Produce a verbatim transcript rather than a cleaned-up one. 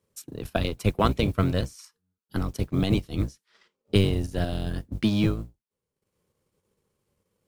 if I take one thing from this, and I'll take many things, is uh, be you.